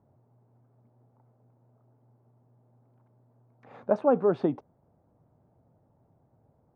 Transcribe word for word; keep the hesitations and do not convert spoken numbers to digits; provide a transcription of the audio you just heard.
That's why verse eighteen